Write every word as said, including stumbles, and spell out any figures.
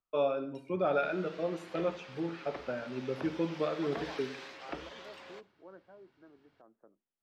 آه، المفروض على الأقل خالص تلات شهور حتى، يعني يبقى في خطبة قبل ما ما طبعا تكتب. على الاقل ثلاث شهور، وانا شايف انها ما تزيدش عن سنه.